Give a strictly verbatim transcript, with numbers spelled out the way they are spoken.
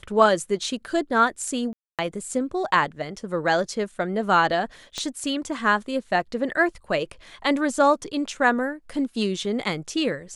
was that she could not see why the simple advent of a relative from Nevada should seem to have the effect of an earthquake and result in tremor, confusion, and tears.